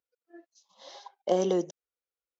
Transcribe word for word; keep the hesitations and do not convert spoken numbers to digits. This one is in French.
Elle